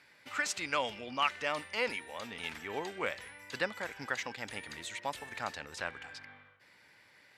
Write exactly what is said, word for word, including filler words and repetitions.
Kristi Noem will knock down anyone in your way. The Democratic Congressional Campaign Committee is responsible for the content of this advertising.